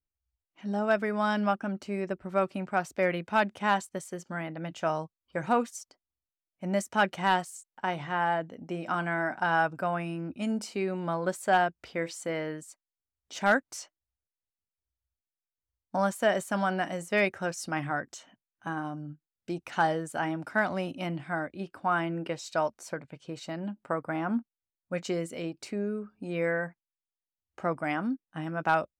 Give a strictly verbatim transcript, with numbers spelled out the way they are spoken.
Hello, everyone. Welcome to the Provoking Prosperity Podcast. This is Miranda Mitchell, your host. In this podcast, I had the honor of going into Melissa Pierce's chart. Melissa is someone that is very close to my heart um, because I am currently in her Equine Gestalt Certification program, which is a two-year program. I am about